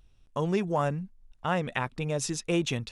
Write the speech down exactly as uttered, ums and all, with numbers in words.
Only one. I'm acting as his agent.